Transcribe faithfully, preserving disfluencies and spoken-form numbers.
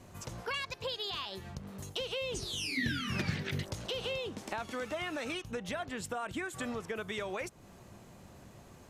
Grab the P D A! E-E! E-E! After a day in the heat, the judges thought Houston was gonna be a waste.